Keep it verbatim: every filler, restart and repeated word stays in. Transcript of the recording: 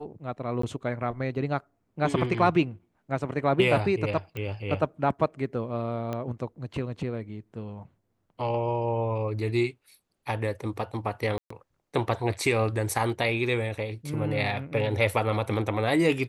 nggak terlalu suka yang rame, jadi nggak nggak hmm. seperti clubbing, nggak seperti clubbing yeah, tapi tetap yeah, yeah, yeah. tetap dapat gitu uh, untuk ngecil-ngecil gitu. Oh, jadi ada tempat-tempat yang tempat ngecil dan santai gitu ya, kayak cuman hmm, ya pengen have fun sama teman-teman aja gitu